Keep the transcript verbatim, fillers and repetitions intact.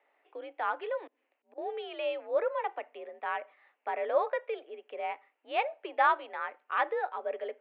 குறித்தாகிலும் பூமியிலே ஒருமனப்பட்டிருந்தால் பரலோகத்தில் இருக்கிற என் பிதாவினால் அது அவர்களுக்கு